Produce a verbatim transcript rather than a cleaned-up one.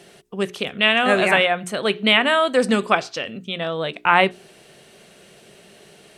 with Camp Nano oh, as yeah. I am to like Nano. There's no question, you know, like I